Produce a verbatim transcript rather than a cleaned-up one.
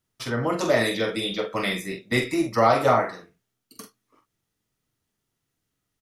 Conoscere molto bene i giardini giapponesi, detti "dry garden".